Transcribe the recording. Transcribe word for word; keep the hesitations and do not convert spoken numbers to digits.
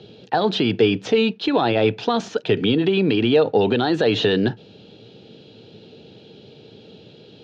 L G B T Q I A plus community media organization.